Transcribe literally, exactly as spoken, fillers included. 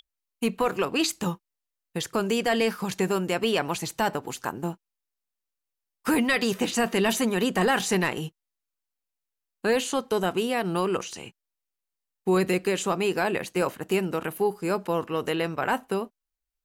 Y por lo visto, escondida lejos de donde habíamos estado buscando. ¿Qué narices hace la señorita Larsen ahí? Eso todavía no lo sé. Puede que su amiga le esté ofreciendo refugio por lo del embarazo,